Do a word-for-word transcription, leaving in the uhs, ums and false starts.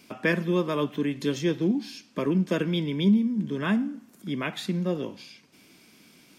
La pèrdua de l'autorització d'ús per un termini mínim d'un any i màxim de dos.